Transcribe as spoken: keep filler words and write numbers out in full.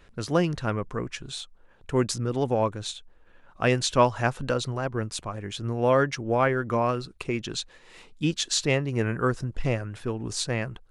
As laying time approaches, towards the middle of August, I install half a dozen labyrinth spiders in the large wire gauze cages, each standing in an earthen pan filled with sand.